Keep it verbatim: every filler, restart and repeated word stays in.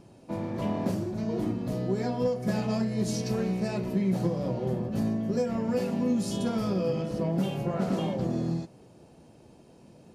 Well, look out all you stray cat people, little red roosters on the prowl.